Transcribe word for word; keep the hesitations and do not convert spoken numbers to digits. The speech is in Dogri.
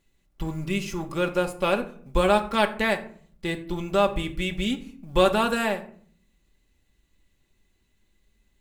तुं'दी शूगर दा स्तर बड़ा घट्ट ऐ ते तुं'दा बीपी बी बधा दा ऐ।